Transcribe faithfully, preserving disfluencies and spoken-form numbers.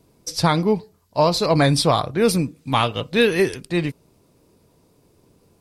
tango også om ansvaret. Det er jo sådan meget godt. Det, det er de